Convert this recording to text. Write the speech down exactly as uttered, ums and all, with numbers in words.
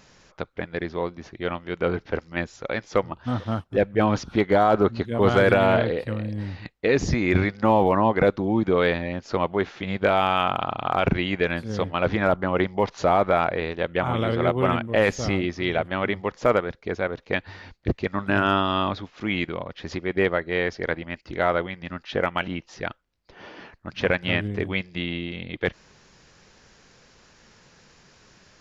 a prendere i soldi se io non vi ho dato il permesso. E insomma, gli abbiamo spiegato che cosa Cavagli era. vecchio. Eh, quindi. eh sì, il rinnovo, no, gratuito, e insomma poi è finita a ridere, Sì. insomma, alla fine l'abbiamo rimborsata e gli abbiamo Ah, chiuso l'avete pure l'abbonamento. Eh sì, rimborsato. sì, l'abbiamo rimborsata perché, sai, perché, perché non ne ha usufruito, cioè si vedeva che si era dimenticata, quindi non c'era malizia, non Ho c'era niente, capito. quindi per